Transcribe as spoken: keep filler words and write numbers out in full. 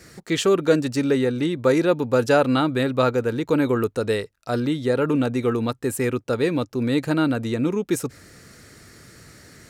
ಕಿಶೋರ್ಗಂಜ್ ಜಿಲ್ಲೆಯಲ್ಲಿ ಭೈರಬ್ ಬಜಾರ್ನ ಮೇಲ್ಭಾಗದಲ್ಲಿ ಕೊನೆಗೊಳ್ಳುತ್ತದೆ, ಅಲ್ಲಿ ಎರಡು ನದಿಗಳು ಮತ್ತೆ ಸೇರುತ್ತವೆ ಮತ್ತು ಮೇಘನಾ ನದಿಯನ್ನು ರೂಪಿಸುತ್ತವೆ.